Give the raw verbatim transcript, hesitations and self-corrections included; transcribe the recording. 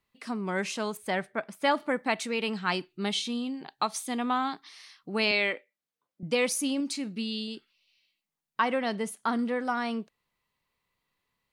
commercial self self-perpetuating hype machine of cinema where there seemed to be, I don't know, this underlying